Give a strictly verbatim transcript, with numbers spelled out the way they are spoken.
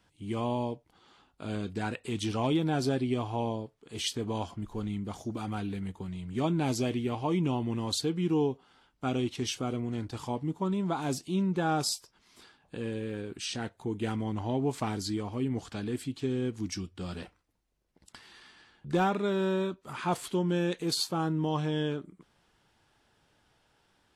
یا در اجرای نظریه ها اشتباه میکنیم و خوب عمل نمیکنیم، یا نظریه های نامناسبی رو برای کشورمون انتخاب میکنیم و از این دست شک و گمان ها و فرضیه های مختلفی که وجود داره. در هفتم اسفند ماه